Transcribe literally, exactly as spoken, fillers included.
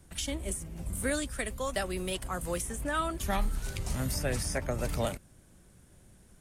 It's really critical that we make our voices known. Trump, I'm so sick of the Clinton.